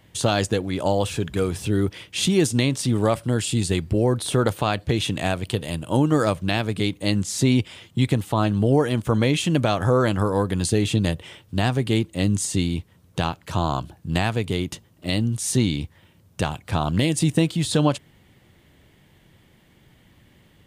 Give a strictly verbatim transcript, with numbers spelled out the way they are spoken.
exercise that we all should go through. She is Nancy Ruffner. She's a board-certified patient advocate and owner of Navigate N C. You can find more information about her and her organization at navigate n c dot com. navigate n c dot com. Nancy, thank you so much.